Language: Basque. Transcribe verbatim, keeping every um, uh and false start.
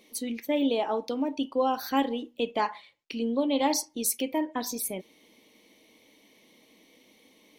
Itzultzaile automatikoa jarri eta klingoneraz hizketan hasi zen.